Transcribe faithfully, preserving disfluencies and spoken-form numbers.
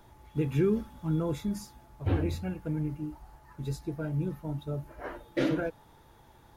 They drew on notions of traditional community to justify new forms of authority.